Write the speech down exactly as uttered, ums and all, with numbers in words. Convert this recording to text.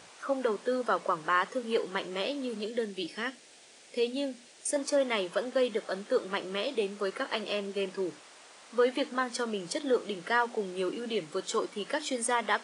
không đầu tư vào quảng bá thương hiệu mạnh mẽ như những đơn vị khác. Thế nhưng, sân chơi này vẫn gây được ấn tượng mạnh mẽ đến với các anh em game thủ. Với việc mang cho mình chất lượng đỉnh cao cùng nhiều ưu điểm vượt trội thì các chuyên gia đã